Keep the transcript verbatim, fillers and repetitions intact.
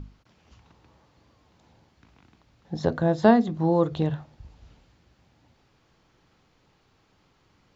заказать бургер